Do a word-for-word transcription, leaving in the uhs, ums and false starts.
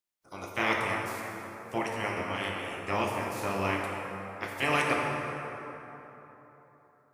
on the Falcons, forty-three on the Miami Dolphins. So like, I feel like the